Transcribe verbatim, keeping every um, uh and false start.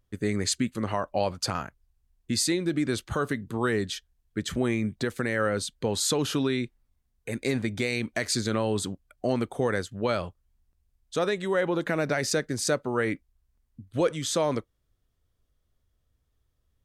They speak from the heart all the time. He seemed to be this perfect bridge between different eras, both socially and in the game, X's and O's on the court as well. So I think you were able to kind of dissect and separate what you saw in the